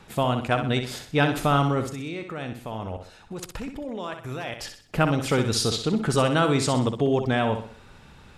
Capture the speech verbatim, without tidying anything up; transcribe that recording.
fine company, Young Farmer of the Year Grand Final. With people like that coming through the system, because I know he's on the board now